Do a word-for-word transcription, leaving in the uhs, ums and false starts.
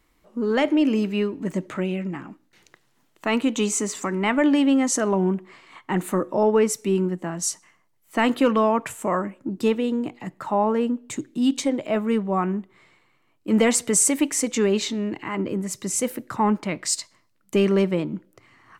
Let me leave you with a prayer now. Thank you, Jesus, for never leaving us alone and for always being with us. Thank you, Lord, for giving a calling to each and every one in their specific situation and in the specific context they live in.